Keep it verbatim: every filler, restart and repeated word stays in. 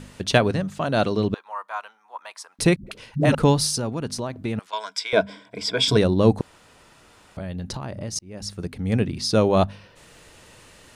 a chat with him, find out a little bit more about him, what makes him tick, and of course, uh, what it's like being a volunteer, especially a local, an entire S E S for the community. So, uh,